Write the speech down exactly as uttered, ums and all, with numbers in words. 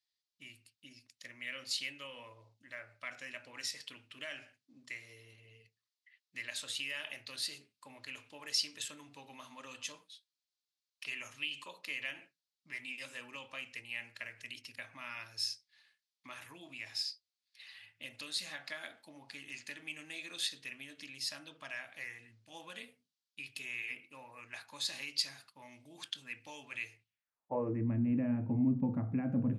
y, y terminaron siendo la parte de la pobreza estructural de, de la sociedad. Entonces, como que los pobres siempre son un poco más morochos que los ricos, que eran venidos de Europa y tenían características más, más rubias. Entonces acá como que el término negro se termina utilizando para el pobre, y que o las cosas hechas con gusto de pobre. O de manera con muy poca plata, por